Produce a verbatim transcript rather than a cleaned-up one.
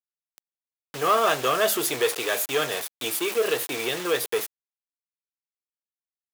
No abandona sus investigaciones y sigue recibiendo especializaciones